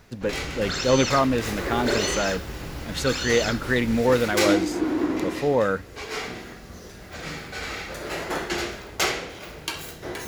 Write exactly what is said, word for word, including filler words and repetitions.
but like the only problem is in the content side, I'm still create I'm creating more than I was before.